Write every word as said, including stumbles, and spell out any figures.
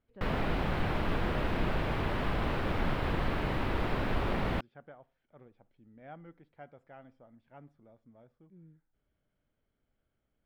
Ich habe ja auch, also ich habe viel mehr Möglichkeit, das gar nicht so an mich ranzulassen, weißt du? Mhm.